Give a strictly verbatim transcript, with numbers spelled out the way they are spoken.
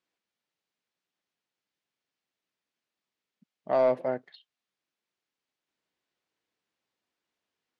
اه فاكر.